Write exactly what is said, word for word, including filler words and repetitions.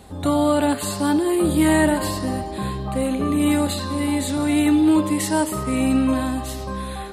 Τώρα σαν να γέρασε, τελείωσε η ζωή μου της Αθήνας.